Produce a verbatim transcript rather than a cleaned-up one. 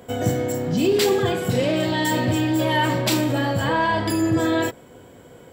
De uma estrela brilhar quando a lágrima